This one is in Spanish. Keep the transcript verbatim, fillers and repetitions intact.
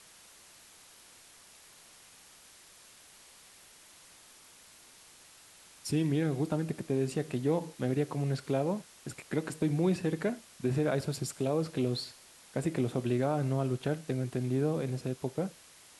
Sí, mira, justamente que te decía que yo me vería como un esclavo, es que creo que estoy muy cerca de ser a esos esclavos que los casi que los obligaban no a luchar, tengo entendido en esa época.